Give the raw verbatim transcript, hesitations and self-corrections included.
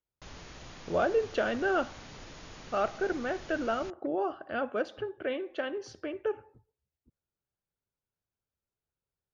While in China, Harker met Lam Qua, a Western trained Chinese painter.